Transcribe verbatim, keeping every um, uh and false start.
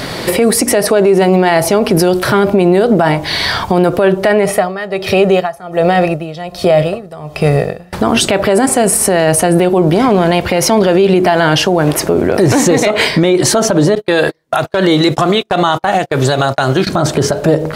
Le fait aussi que ce soit des animations qui durent trente minutes, ben, on n'a pas le temps nécessairement de créer des rassemblements avec des gens qui arrivent. Donc, euh, non, jusqu'à présent, ça, ça, ça se déroule bien. On a l'impression de revivre les talents chauds un petit peu. C'est ça. Mais ça, ça veut dire que, en tout cas, les, les premiers commentaires que vous avez entendus, je pense que ça peut